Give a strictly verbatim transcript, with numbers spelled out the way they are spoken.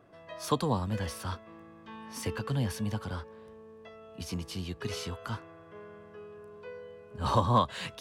外は雨だしさ、せっかくの休みだから一日ゆっくりしよっか。おお、